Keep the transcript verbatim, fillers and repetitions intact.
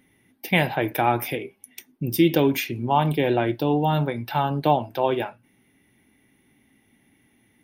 聽日係假期，唔知道荃灣嘅麗都灣泳灘多唔多人？